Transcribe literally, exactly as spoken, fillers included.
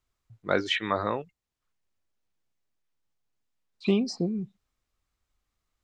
Mais o chimarrão. Sim, sim.